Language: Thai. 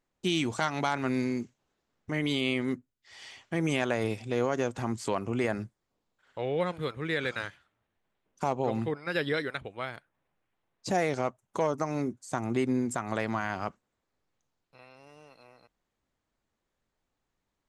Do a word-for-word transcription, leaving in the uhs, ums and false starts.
ที่อยู่ข้างบ้านมันไม่มีไม่มีอะไรเลยว่าจะทำสวนทุเรียนโอ้ทำสวนทุเรียนเลยนะครับผมลงทุนน่าจะเยอะอยู่นะผมว่าใช่ครับก็ต้องสั่งดินสั่งอะไรมาครับอืมอืม